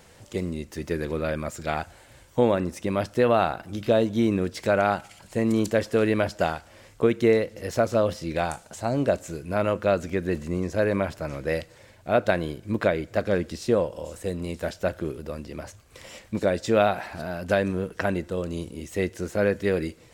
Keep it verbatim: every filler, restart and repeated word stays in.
件についてでございますが、本案につきましては、議会議員のうちから選任いたしておりました小池笹生氏がさんがつなのか付で辞任されましたので、新たに向井孝之氏を選任いたしたく存じます。向井氏は財務管理等に精通されており、